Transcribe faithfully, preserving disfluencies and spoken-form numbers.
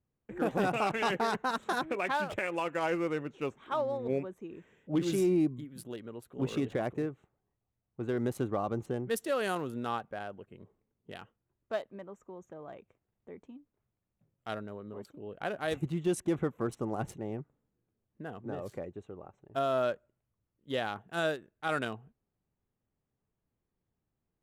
Like how, she can't lock eyes with him. It's just how old whoop. was he? Was he? Was, she, he was late middle school. Was she attractive? Was there a Missus Robinson? Miss DeLeon was not bad looking. Yeah. But middle school, so like thirteen. I don't know what middle fourteen? School. I, I did you just give her first and last name? No. No. Miss. Okay, just her last name. Uh, yeah. Uh, I don't know.